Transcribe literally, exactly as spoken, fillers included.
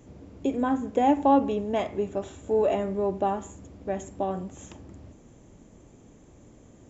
it must therefore be met with a full and robust response